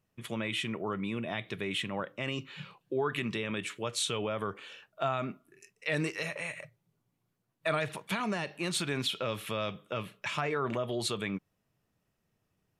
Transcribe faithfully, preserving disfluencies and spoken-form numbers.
inflammation or immune activation or any organ damage whatsoever. Um, and the, and I found that incidence of uh, of higher levels of anxiety